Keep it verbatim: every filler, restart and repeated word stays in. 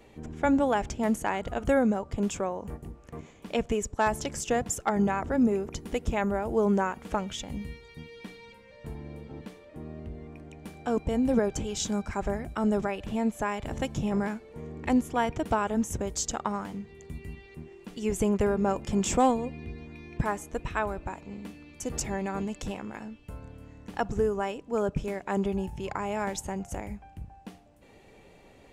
from the left-hand side of the remote control. If these plastic strips are not removed, the camera will not function. Open the rotational cover on the right-hand side of the camera and slide the bottom switch to on. Using the remote control, press the power button to turn on the camera. A blue light will appear underneath the I R sensor.